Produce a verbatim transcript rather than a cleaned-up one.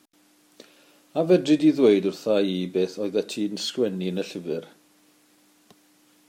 A fedri di ddweud wrtha i beth oeddet ti'n sgwennu yn y llyfr?